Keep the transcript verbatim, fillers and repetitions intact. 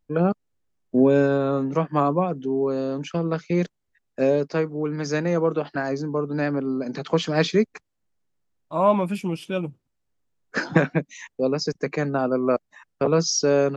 كلها ونروح مع بعض وإن شاء الله خير. آه طيب، والميزانية برضو احنا عايزين برضو نعمل، انت هتخش معايا شريك؟ اه، مفيش مشكلة. خلاص اتكلنا على الله. خلاص. آه